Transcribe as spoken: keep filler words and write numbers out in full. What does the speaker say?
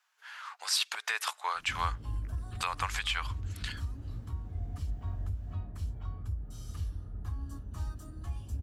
on se dit peut-être quoi, tu vois, dans, dans le futur.